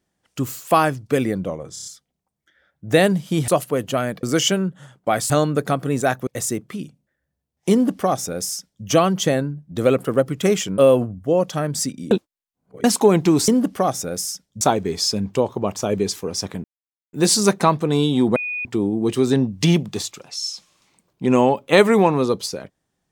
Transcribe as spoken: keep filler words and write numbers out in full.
to five billion dollars. Then he software giant position by helming the company's acquisition of S A P. In the process, John Chen developed a reputation as a wartime C E O. Let's go into, in the process, Sybase and talk about Sybase for a second. This is a company you went to which was in deep distress. You know, everyone was upset.